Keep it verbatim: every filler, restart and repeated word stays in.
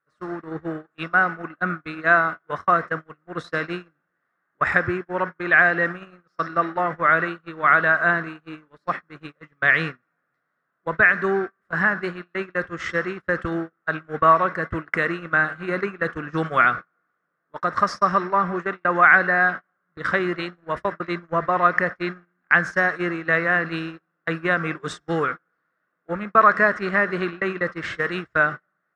رسوله إمام الأنبياء وخاتم المرسلين وحبيب رب العالمين صلى الله عليه وعلى آله وصحبه أجمعين. وبعد، فهذه الليلة الشريفة المباركة الكريمة هي ليلة الجمعة، وقد خصها الله جل وعلا بخير وفضل وبركة عن سائر ليالي أيام الأسبوع. ومن بركات هذه الليلة الشريفة